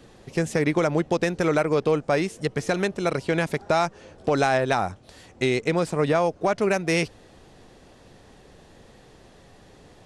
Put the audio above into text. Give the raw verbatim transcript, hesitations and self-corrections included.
Emergencia agrícola muy potente a lo largo de todo el país y especialmente en las regiones afectadas por la helada. Eh, hemos desarrollado cuatro grandes ejes.